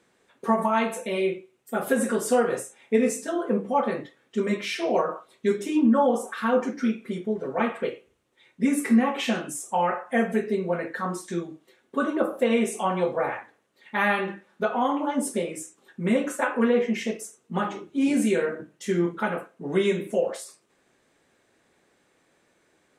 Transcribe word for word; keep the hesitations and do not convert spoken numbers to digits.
provides a, a physical service, it is still important to make sure your team knows how to treat people the right way. These connections are everything when it comes to putting a face on your brand. And the online space makes that relationships much easier to kind of reinforce.